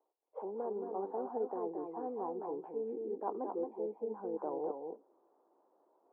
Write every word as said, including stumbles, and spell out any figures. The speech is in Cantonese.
請問我想去大嶼山朗屏村要搭乜嘢車先去到？